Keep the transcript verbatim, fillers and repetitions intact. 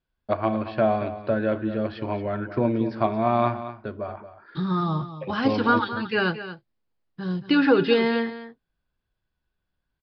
然后像大家比较喜欢玩的捉迷藏啊，对吧？哦，我还喜欢玩那个，嗯、丢手绢。